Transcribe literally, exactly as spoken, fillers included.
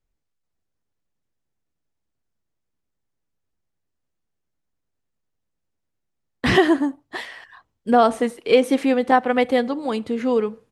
Nossa, esse esse filme tá prometendo muito, juro.